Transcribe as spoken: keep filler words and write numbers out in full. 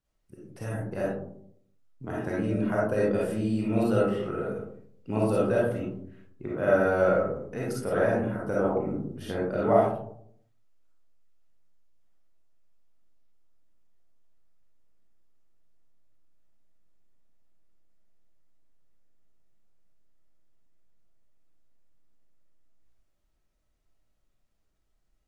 تعب يعني. محتاجين حتى يبقى في مصدر مصدر دخل، يبقى اكسترا يعني، حتى لو مش هيبقى لوحده.